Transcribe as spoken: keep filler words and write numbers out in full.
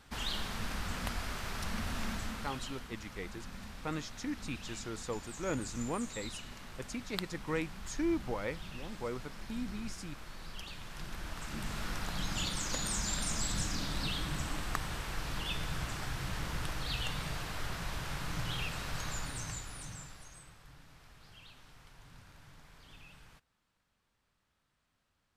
Council of Educators punished two teachers who assaulted learners. In one case, a teacher hit a grade two boy, one boy with a P V C.